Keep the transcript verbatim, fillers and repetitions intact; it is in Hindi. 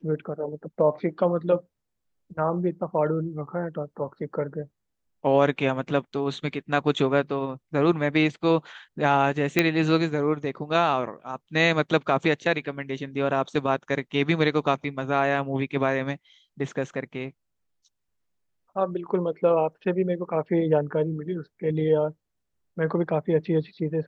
वेट कर रहा हूँ। मतलब टॉक्सिक का मतलब नाम भी इतना फाड़ू रखा है, तो टॉक्सिक करके। और क्या मतलब, तो उसमें कितना कुछ होगा, तो जरूर मैं भी इसको आ, जैसे रिलीज होगी जरूर देखूंगा। और आपने मतलब काफी अच्छा रिकमेंडेशन दिया, और आपसे बात करके भी मेरे को काफी मजा आया मूवी के बारे में डिस्कस करके। हाँ बिल्कुल, मतलब आपसे भी मेरे को काफ़ी जानकारी मिली उसके लिए, और मेरे को भी काफ़ी अच्छी अच्छी चीज़ें